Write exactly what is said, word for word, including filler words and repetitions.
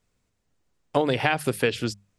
only half the fish was